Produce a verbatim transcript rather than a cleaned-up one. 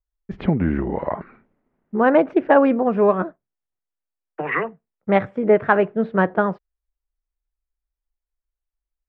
Question du jour. Mohamed Sifawi, bonjour. Bonjour. Merci d'être avec nous ce matin.